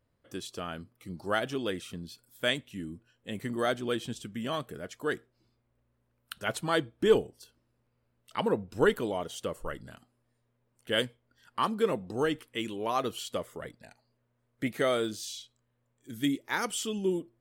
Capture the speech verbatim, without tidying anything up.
this time. Congratulations. Thank you. And congratulations to Bianca. That's great. That's my build. I'm going to break a lot of stuff right now. Okay? I'm going to break a lot of stuff right now because the absolute